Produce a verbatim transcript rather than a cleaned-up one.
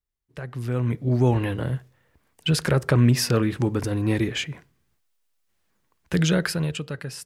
tak veľmi uvoľnené, že skrátka myseľ ich vôbec ani nerieši. Takže ak sa niečo také